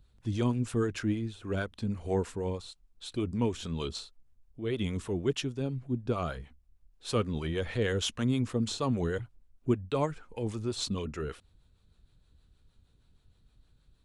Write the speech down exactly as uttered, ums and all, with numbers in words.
The young fir trees, wrapped in hoarfrost, stood motionless, waiting for which of them would die. Suddenly a hare springing from somewhere would dart over the snowdrift.